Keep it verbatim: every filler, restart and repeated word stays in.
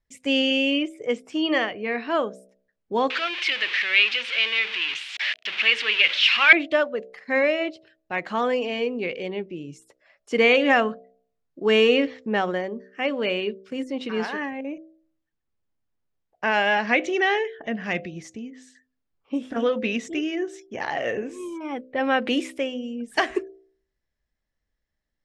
This is Tina, your host. Welcome to the Courageous Inner Beast, the place where you get charged up with courage by calling in your inner beast. Today we have Wave Melon. Hi, Wave. Please introduce yourself. Hi. Uh, hi, Tina, and hi, beasties. Fellow beasties. Yes. Yeah, they're my beasties.